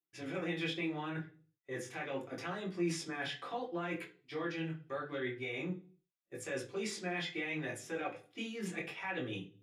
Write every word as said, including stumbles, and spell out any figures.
It's a really interesting one. It's titled Italian Police Smash Cult-Like Georgian Burglary Gang. It says, police smash gang that set up Thieves Academy